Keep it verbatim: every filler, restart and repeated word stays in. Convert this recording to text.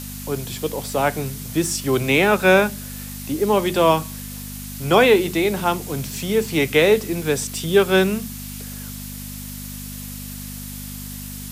und ich würde auch sagen Visionäre, die immer wieder neue Ideen haben und viel, viel Geld investieren.